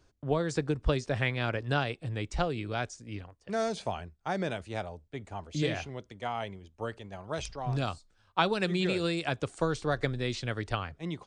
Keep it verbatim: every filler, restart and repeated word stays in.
where's a good place to hang out at night? And they tell you that's, you don't. No, that's fine. I meant if you had a big conversation yeah. with the guy and he was breaking down restaurants. No, I went immediately good. at the first recommendation every time. And you